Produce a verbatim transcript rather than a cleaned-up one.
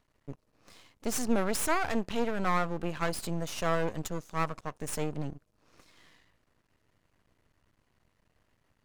This is Marissa, and Peter and I will be hosting the show until five o'clock this evening.